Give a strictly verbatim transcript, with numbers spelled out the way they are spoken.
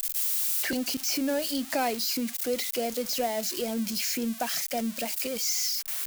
Dwi'n cytuno i gau llwybr ger y dref i amddiffyn bachgen bregus.